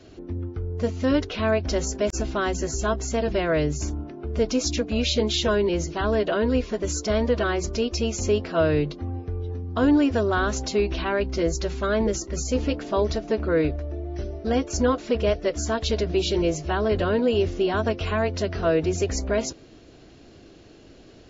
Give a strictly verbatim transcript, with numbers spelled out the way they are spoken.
The third character specifies a subset of errors. The distribution shown is valid only for the standardized D T C code. Only the last two characters define the specific fault of the group. Let's not forget that such a division is valid only if the other character code is expressed